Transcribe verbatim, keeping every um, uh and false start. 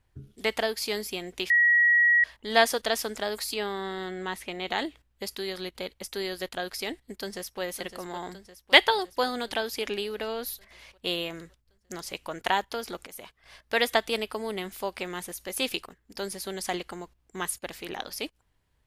de traducción científica. Las otras son traducción más general, estudios liter estudios de traducción. Entonces puede ser entonces, como entonces, de todo. Puede uno traducir libros, eh, no sé, contratos, lo que sea. Pero esta tiene como un enfoque más específico. Entonces uno sale como más perfilado, ¿sí?